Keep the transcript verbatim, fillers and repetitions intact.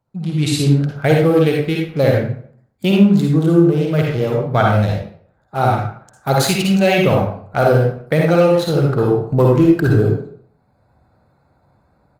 गिबिसिन hydroelectric plant इं जिगुजौ नै मायथाइयाव बानायनाय आ आगसिथिंजाय दं आरो बेंगालर सोहोरखौ मोब्लिब गोहो